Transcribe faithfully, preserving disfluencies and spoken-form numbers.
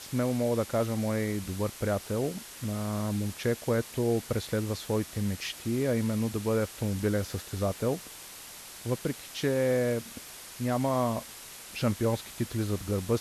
смело мога да кажа мой добър приятел, а, момче, което преследва своите мечти, а именно да бъде автомобилен състезател. Въпреки че няма шампионски титли зад гърба